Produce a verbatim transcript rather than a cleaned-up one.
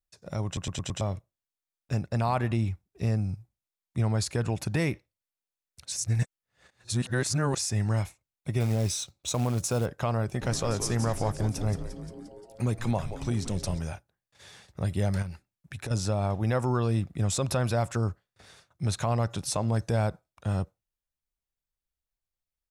uh, which is uh, an, an oddity in, you know, my schedule to date. So here's the same ref. I get on the ice. Someone had said it. Connor, I think I saw that same ref walking in tonight. I'm like, come on, please don't tell me that. I'm like, yeah, man. Because uh, we never really, you know, sometimes after misconduct or something like that, uh,